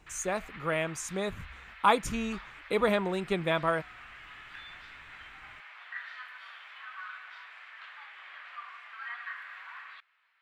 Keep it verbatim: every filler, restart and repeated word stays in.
Seth Graham Smith, I T, Abraham Lincoln Vampire.